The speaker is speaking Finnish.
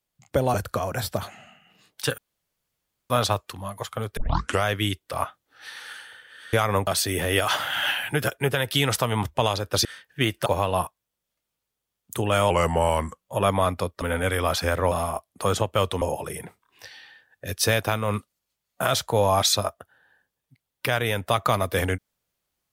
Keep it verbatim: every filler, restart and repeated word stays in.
pelaajat kaudesta. Se on sattumaan, koska nyt kyllä ei viittaa Jarnon kanssa siihen. Ja nyt, nyt ne kiinnostavimmat palaset, että viittaa kohdalla tulee olemaan, olemaan tottaminen erilaiseen rooliin, toi sopeutumooliin. Että se, että hän on S K A:ssa kärjen takana tehnyt